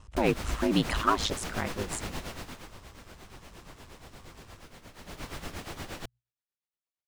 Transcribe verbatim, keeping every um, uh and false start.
Pray, pray be cautious, cried Lucy.